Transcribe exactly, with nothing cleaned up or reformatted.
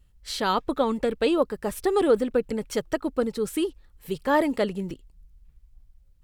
Shop కౌంటరుపై ఒక customer వదిలిపెట్టిన చెత్త కుప్పను చూసి వికారం కలిగింది.